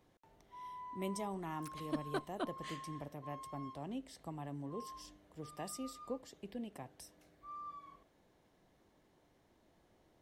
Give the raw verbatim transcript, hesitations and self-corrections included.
Menja una àmplia varietat de petits invertebrats bentònics, com ara mol·luscs, crustacis, cucs i tunicats.